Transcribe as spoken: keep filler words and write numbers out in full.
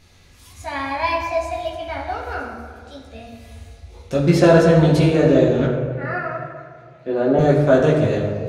सारा ऐसे ऐसे लेके डालो ना ठीक है, तब भी सारा सर नीचे ही आ जाएगा ना। हाँ, फिर डालने का फायदा क्या है?